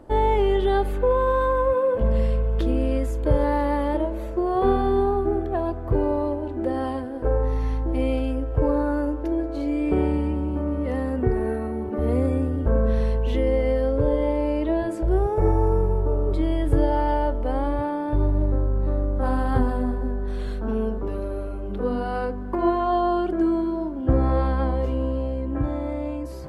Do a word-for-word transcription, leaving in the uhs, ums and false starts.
Beija-flor, que espera a flor acordar enquanto o dia não vem. Geleiras vão desabar, mudando a cor do mar imenso.